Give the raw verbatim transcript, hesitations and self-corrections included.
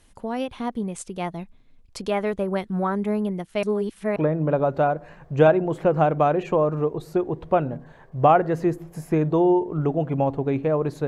quiet happiness together. Together they went wandering in the fairy land में लगातार जारी मूसलाधार बारिश और उससे उत्पन्न बाढ़ जैसी स्थिति से दो लोगों की मौत हो गई है और इस